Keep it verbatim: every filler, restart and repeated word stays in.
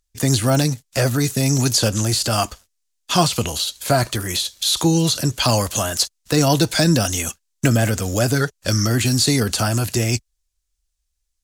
things running, everything would suddenly stop. Hospitals, factories, schools, and power plants, they all depend on you, no matter the weather, emergency, or time of day.